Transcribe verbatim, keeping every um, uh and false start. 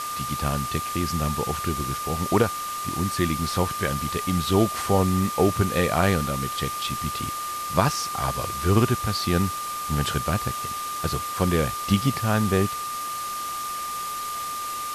digitalen Tech-Krisen, da haben wir oft drüber gesprochen, oder die unzähligen Softwareanbieter im Sog von OpenAI und damit ChatGPT. Was aber würde passieren, wenn wir einen Schritt weitergehen? Also von der digitalen Welt